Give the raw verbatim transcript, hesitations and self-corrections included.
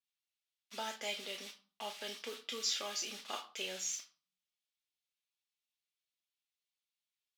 Bartender often put two straws in cocktails.